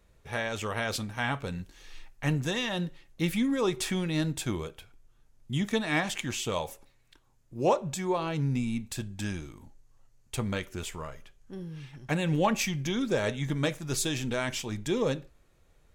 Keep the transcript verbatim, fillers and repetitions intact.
has or hasn't happened. And then if you really tune into it, you can ask yourself, what do I need to do to make this right? Mm-hmm. And then once you do that, you can make the decision to actually do it.